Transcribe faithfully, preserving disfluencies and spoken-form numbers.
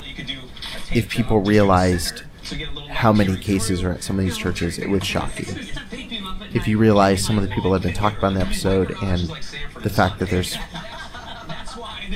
if people realized how many cases are at some of these churches, it would shock you. If you realize some of the people that have been talked about in the episode and the fact that there's